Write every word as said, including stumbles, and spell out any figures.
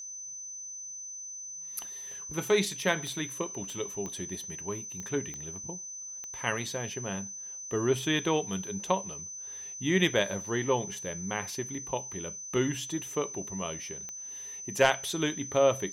With a feast of Champions League football to look forward to this midweek, including Liverpool, Paris Saint-Germain, Borussia Dortmund and Tottenham, Unibet have relaunched their massively popular boosted football promotion. It's absolutely perfect